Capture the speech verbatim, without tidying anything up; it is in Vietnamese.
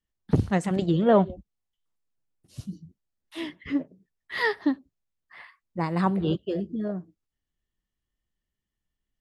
Rồi xong đi diễn luôn. Là là không diễn dữ chưa?